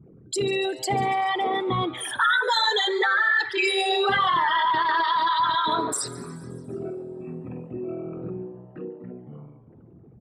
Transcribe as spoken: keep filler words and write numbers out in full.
two, ten, and then I'm gonna knock you out.